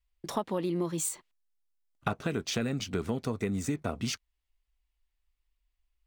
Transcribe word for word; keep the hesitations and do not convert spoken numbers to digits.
trois pour l'île Maurice. Après le challenge de vente organisé par Biche